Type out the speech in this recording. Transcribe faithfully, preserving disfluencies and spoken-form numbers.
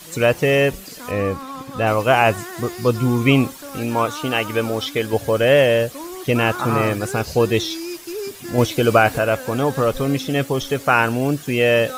صورت در واقع از با دوربین این ماشین اگه به مشکل بخوره که نتونه مثلا خودش مشکل رو برطرف کنه، اپراتور میشینه پشت فرمون توی